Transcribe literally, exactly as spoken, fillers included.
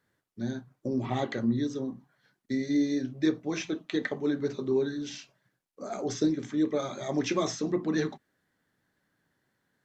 né? Honrar a camisa. E depois que acabou a Libertadores, o sangue frio, pra, a motivação para poder